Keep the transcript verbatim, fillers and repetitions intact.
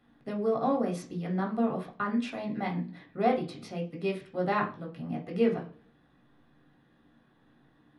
There will always be a number of untrained men ready to take the gift without looking at the giver.